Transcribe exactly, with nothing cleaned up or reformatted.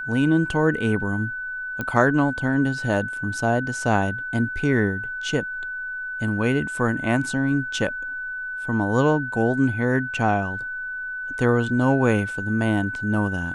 Leaning toward Abram, the cardinal turned his head from side to side and peered, chipped, and waited for an answering chip from a little golden-haired child, but there was no way for the man to know that.